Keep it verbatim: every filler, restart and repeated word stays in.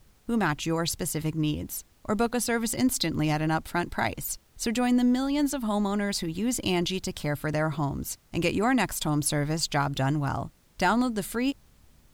who match your specific needs, or book a service instantly at an upfront price. So join the millions of homeowners who use Angie to care for their homes and get your next home service job done well. Download the free